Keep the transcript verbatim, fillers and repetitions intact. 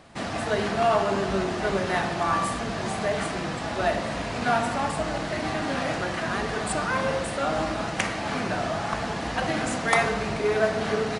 So you know I wasn't really feeling that much super sexy, but you know I saw some of the pictures and they were kind of tired, so you know I think the spread will be good. I think it'll be